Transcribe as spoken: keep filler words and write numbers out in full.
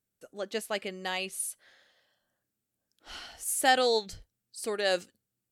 just like a nice, settled sort of